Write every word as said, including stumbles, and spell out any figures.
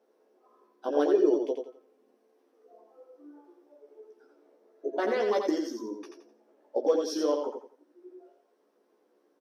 amanye ya ụtọ ụkpana nwata ezuru oke ọgbọnyesi ọkụ